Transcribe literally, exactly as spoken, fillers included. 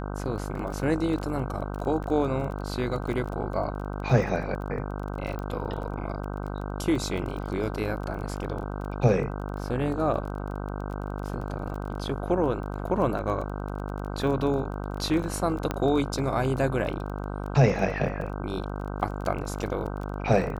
そうですね。まあそれで言うとなんか高校の修学旅行がはいはいはいえっ、ー、とまあ九州に行く予定だったんですけど、はい。それがそうだったかな。一応コロコロナがちょうど中さんと高いちの間ぐらいはいはいはいはいにあったんですけど、はい。